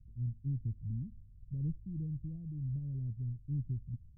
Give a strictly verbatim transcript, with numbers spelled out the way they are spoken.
and H S B, but the students who are doing biology and H S B